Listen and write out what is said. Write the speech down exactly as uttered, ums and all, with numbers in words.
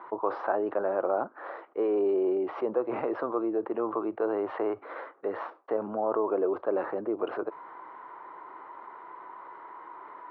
un poco sádica, la verdad. Eh, siento que es un poquito, tiene un poquito de ese, de este morbo que le gusta a la gente y por eso te